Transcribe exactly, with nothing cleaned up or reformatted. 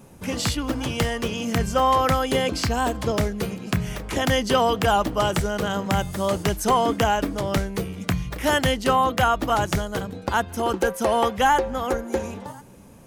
کشونی هزار و یک شردارنی کنه جا گپ بزنم حتی دتا گردنارنی کنه جا گپ بزنم حتی دتا گردنارنی